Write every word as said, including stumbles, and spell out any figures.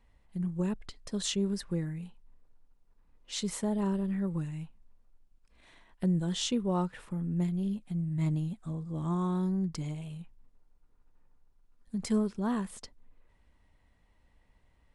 and wept till she was weary. She set out on her way, and thus she walked for many and many a long day, until at last